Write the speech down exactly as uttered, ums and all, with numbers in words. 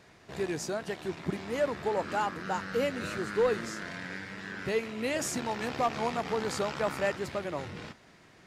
Interessante é que o primeiro colocado da M X dois tem nesse momento a nona posição, que é o Fred Spagnol.